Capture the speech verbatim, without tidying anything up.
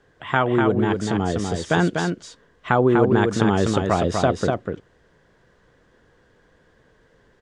how we, how would, we maximize would maximize suspense, suspense how we how would we maximize, maximize surprise, surprise separate. separate.